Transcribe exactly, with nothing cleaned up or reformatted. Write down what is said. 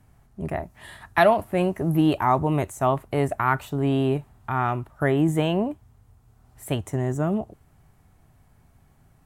Okay. I don't think the album itself is actually um, praising Satanism.